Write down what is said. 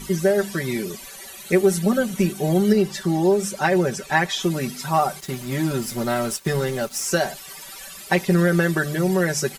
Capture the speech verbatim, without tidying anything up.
is there for you. It was one of the only tools I was actually taught to use when I was feeling upset. I can remember numerous